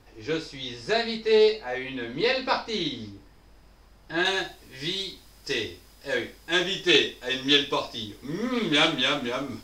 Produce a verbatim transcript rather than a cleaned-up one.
Je suis invité à une miel party. Invité. Eh oui, invité à une miel party. Mmh, miam, miam, miam.